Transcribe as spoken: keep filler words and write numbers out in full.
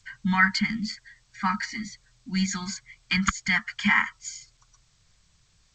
martens, foxes, weasels, and steppe cats.